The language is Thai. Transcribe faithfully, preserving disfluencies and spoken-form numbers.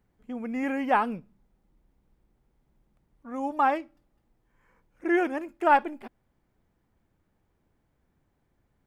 พี่วันนี้หรือยังรู้ไหมเรื่องนั้นกลายเป็น